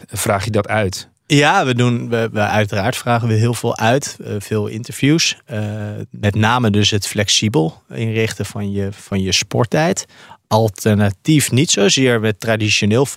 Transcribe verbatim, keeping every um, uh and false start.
Vraag je dat uit? Ja, we doen, we, we uiteraard vragen we heel veel uit. Uh, veel interviews. Uh, met name dus het flexibel inrichten van je, van je sporttijd. Alternatief niet zozeer met traditioneel